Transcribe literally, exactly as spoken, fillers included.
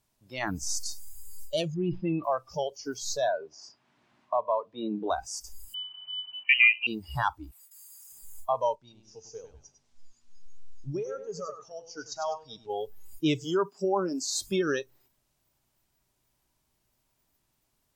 against everything our culture says about being blessed, being happy, about being fulfilled. Where does our culture tell people, if you're poor in spirit,